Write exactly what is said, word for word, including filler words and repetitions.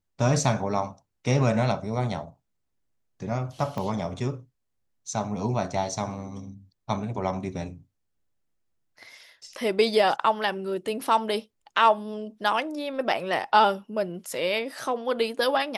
tới sân cầu lông, kế bên đó là một cái quán nhậu. Tụi nó tấp vào quán nhậu trước, xong rồi uống vài chai xong không đến cầu lông đi về. Thì bây giờ ông làm người tiên phong đi. Ông nói với mấy bạn là ờ mình sẽ không có đi tới quán